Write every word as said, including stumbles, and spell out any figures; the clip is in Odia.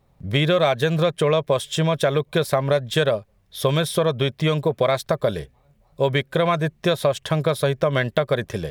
ବୀର ରାଜେନ୍ଦ୍ର ଚୋଳ ପଶ୍ଚିମ ଚାଲୁକ୍ୟ ସାମ୍ରାଜ୍ୟର ସୋମେଶ୍ୱର ଦ୍ୱିତୀୟଙ୍କୁ ପରାସ୍ତ କଲେ ଓ ବିକ୍ରମାଦିତ୍ୟ ଷଷ୍ଠଙ୍କ ସହିତ ମେଣ୍ଟ କରିଥିଲେ ।